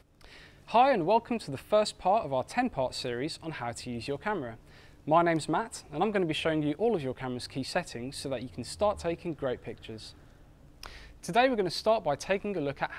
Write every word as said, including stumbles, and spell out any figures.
Hi and welcome to the first part of our ten part series on how to use your camera. My name's Matt and I'm going to be showing you all of your camera's key settings so that you can start taking great pictures. Today we're going to start by taking a look at